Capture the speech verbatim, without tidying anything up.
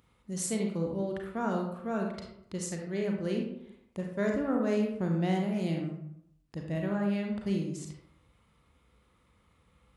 The cynical old crow croaked disagreeably. The further away from men I am, the better I am pleased.